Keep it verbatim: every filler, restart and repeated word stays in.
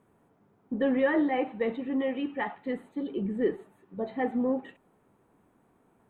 The real-life veterinary practice still exists, but has moved